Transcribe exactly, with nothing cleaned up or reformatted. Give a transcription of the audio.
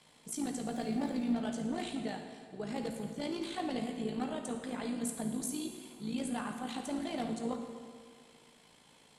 سمة بطل المغرب مرة واحدة. وهدف ثاني حمل هذه المرة توقيع يونس قندوسي ليزرع فرحة غير متوقعة.